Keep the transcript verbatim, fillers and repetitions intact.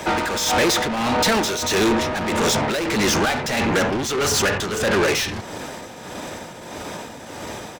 because Space Command tells us to, and because Blake and his ragtag rebels are a threat to the Federation.